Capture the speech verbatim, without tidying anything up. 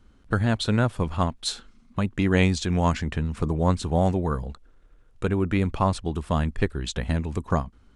Perhaps enough of hops might be raised in Washington for the wants of all the world, but it would be impossible to find pickers to handle the crop.